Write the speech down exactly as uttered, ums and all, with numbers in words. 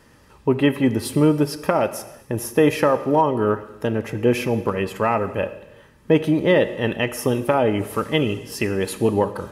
will give you the smoothest cuts and stay sharp longer than a traditional brazed router bit, making it an excellent value for any serious woodworker.